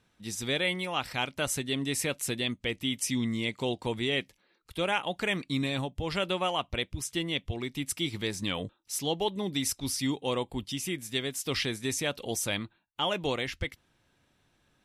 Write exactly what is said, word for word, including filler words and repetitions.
zverejnila Charta sedemdesiatsedem petíciu Niekoľko vied, ktorá okrem iného požadovala prepustenie politických väzňov, slobodnú diskusiu o roku devätnásťstošesťdesiatosem alebo rešpekt